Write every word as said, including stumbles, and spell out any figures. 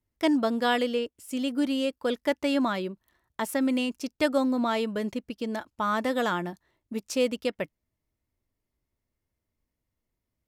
വടക്കൻ ബംഗാളിലെ സിലിഗുരിയെ കൊൽക്കത്തയുമായും അസമിനെ ചിറ്റഗോങ്ങുമായും ബന്ധിപ്പിക്കുന്ന പാതകളാണ് വിച്ഛേദിക്കപ്പെട്ട.